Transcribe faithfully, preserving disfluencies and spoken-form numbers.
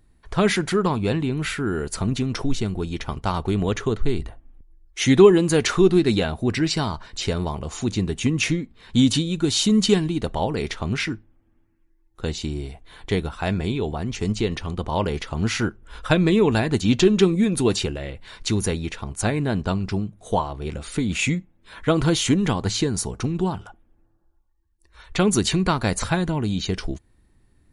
他是知道元陵市曾经出现过一场大规模撤退的，许多人在车队的掩护之下前往了附近的军区以及一个新建立的堡垒城市。可惜这个还没有完全建成的堡垒城市还没有来得及真正运作起来，就在一场灾难当中化为了废墟，让他寻找的线索中断了。张子清大概猜到了一些处